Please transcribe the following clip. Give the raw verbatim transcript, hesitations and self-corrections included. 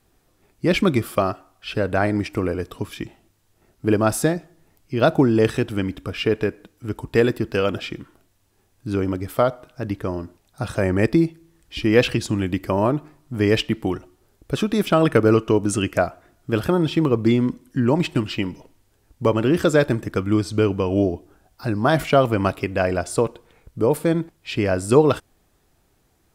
יש מגפה שעדיין משתוללת חופשי, ולמעשה היא רק הולכת ומתפשטת וקוטלת יותר אנשים. זוהי מגפת הדיכאון. אך האמת היא שיש חיסון לדיכאון ויש טיפול. פשוט אי אפשר לקבל אותו בזריקה, ולכן אנשים רבים לא משתמשים בו. במדריך הזה אתם תקבלו הסבר ברור על מה אפשר ומה כדאי לעשות, באופן שיעזור לכם